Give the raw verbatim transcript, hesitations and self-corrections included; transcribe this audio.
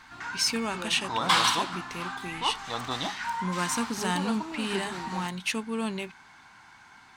isi orwakashatu sabiti erikwija nimubaasa kuzaana omupiira mwanikya oburo